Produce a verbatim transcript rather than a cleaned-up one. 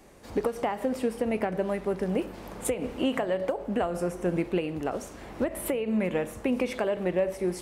Because tassels చూస్తే మీకు అర్థమైపోతుంది. సేమ్ ఈ కలర్తో బ్లౌజ్ వస్తుంది, plain blouse with same mirrors, pinkish colour mirrors use